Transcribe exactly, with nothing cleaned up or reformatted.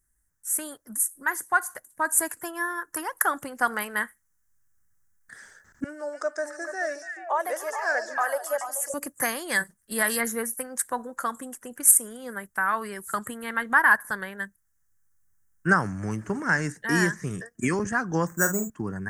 Sim, mas pode, pode ser que tenha, tenha camping também, né? Nunca pesquisei. Olha que, Verdade. olha que é possível que tenha. E aí, às vezes, tem, tipo, algum camping que tem piscina e tal. E o camping é mais barato também, né? Não, muito mais. E É. assim, eu já gosto da aventura, né?